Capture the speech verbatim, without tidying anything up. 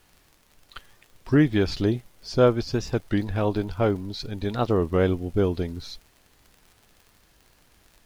Previously, services had been held in homes and in other available buildings.